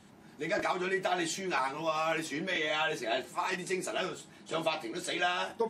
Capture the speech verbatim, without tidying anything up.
你而家搞咗呢單，你輸硬嘅喎！你選咩嘢啊？你成日花啲精神喺度上法庭都死啦！都